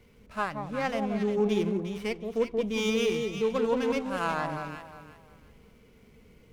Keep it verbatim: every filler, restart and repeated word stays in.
ผ่านที่อะไรมึงดูดิมึงเช็คฟุตดีๆดูก็รู้ว่ามันไม่ผ่าน